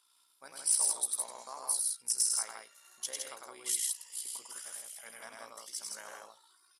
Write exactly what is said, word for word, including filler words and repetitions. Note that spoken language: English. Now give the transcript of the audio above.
When Saul saw clouds in the sky, Jacob wished he could have remembered his umbrella.